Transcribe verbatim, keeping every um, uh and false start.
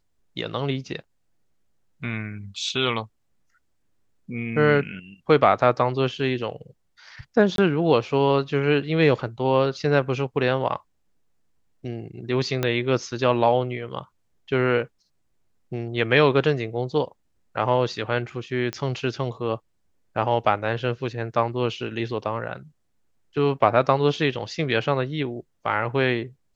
也能理解，嗯，是了，就是嗯会把它当做是一种。但是如果说就是因为有很多现在不是互联网，嗯，流行的一个词叫捞女嘛，就是嗯也没有个正经工作，然后喜欢出去蹭吃蹭喝，然后把男生付钱当做是理所当然，就把它当做是一种性别上的义务，反而会